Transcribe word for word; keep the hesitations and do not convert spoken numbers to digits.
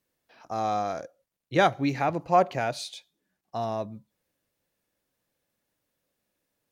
uh, yeah, we have a podcast. Um,